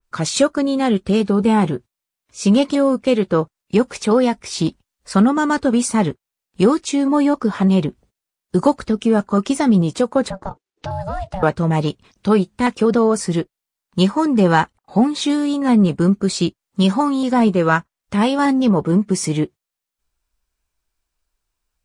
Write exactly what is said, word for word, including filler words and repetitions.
褐色になる程度である。刺激を受けると、よく跳躍し、そのまま飛び去る。幼虫もよく跳ねる。動くときは小刻みにちょこちょこ、と動いては止まり、といった挙動をする。日本では本州以外に分布し、日本以外では台湾にも分布する。